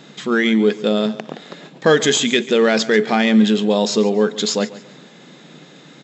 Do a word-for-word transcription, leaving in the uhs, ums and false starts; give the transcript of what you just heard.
free with uh, purchase. You get the Raspberry Pi image as well, so it'll work just like